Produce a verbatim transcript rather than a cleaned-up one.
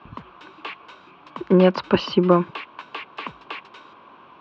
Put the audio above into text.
нет спасибо